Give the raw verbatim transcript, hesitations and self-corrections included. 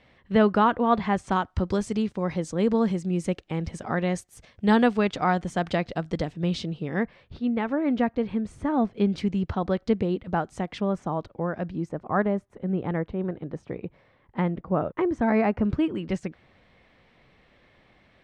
Though Gottwald has sought publicity for his label, his music, and his artists, none of which are the subject of the defamation here, he never injected himself into the public debate about sexual assault or abuse of artists in the entertainment industry. End quote. I'm sorry, I completely disagree.